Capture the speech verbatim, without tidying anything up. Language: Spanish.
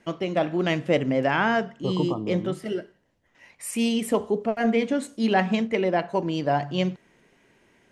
no tenga alguna enfermedad Se y ocupan bien, ¿no? entonces la- sí se ocupan de ellos y la gente le da comida. Y